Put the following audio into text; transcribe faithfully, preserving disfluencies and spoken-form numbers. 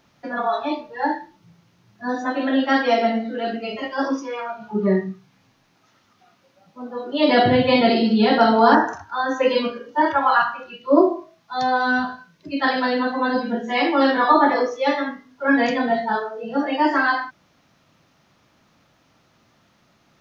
merokoknya juga uh, semakin meningkat ya, dan sudah bergeser ke usia yang lebih muda. Untuk ini ada penelitian dari India bahwa uh, sebagian besar perokok aktif itu uh, sekitar lima puluh lima koma tujuh persen mulai merokok pada usia kurang dari enam belas tahun, sehingga mereka sangat